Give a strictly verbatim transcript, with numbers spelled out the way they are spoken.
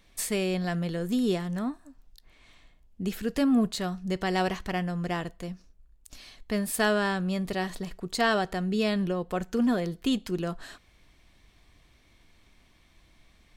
en la melodía, ¿no? Disfruté mucho de Palabras para nombrarte. Pensaba mientras la escuchaba también lo oportuno del título.